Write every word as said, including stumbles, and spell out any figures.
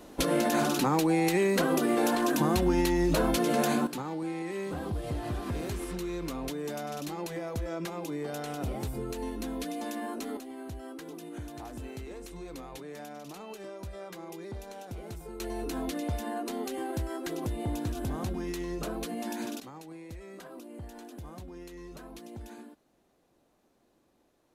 My way, my way, my way. Yes, way, my way, my way, my way. I say yes, way, my way, my way, my way. My way, my way, my way.